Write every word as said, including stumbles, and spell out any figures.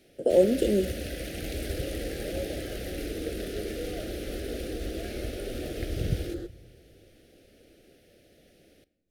Có ổn chị nhỉ?